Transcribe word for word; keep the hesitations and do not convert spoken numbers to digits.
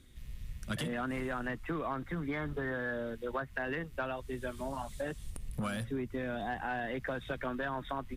Okay. Euh, on, est, on, a tout, on tout vient de, de West Island, dans l'Ordre des Amont, en fait. Ouais. On a tout été à, à école secondaire ensemble, puis